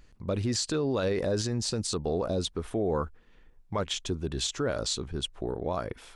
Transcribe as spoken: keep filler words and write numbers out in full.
but he still lay as insensible as before, much to the distress of his poor wife.